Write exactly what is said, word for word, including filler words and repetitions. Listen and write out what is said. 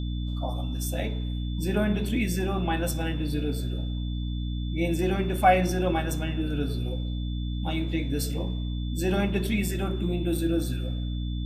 column this side. Zero into three is zero, minus one into zero is zero. Again zero into five is zero, minus one into zero is zero. Now you take this row. Zero into three is zero, two into zero is zero.